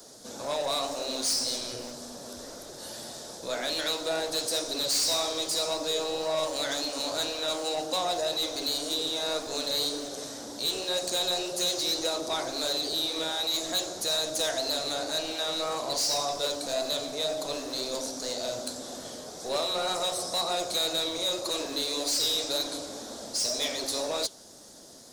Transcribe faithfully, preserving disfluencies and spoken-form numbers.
رواه مسلم. وعن عبادة بن الصامت رضي الله عنه أنه قال لابنه يا بني إنك لن تجد طعم الإيمان حتى تعلم أن ما أصابك لم يكن ليخطئك وما أخطأك لم يكن ليصيبك. سمعت رسول